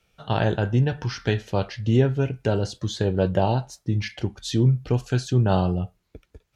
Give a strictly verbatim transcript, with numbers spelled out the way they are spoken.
Ha el adina puspei fatg diever dallas pusseivladads d'instrucziun professiunala.